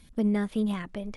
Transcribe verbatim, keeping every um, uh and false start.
but nothing happened.